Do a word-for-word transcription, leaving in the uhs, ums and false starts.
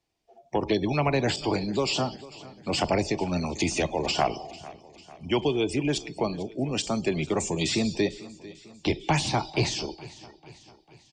porque de una manera estruendosa nos aparece con una noticia colosal. Yo puedo decirles que cuando uno está ante el micrófono y siente que pasa eso,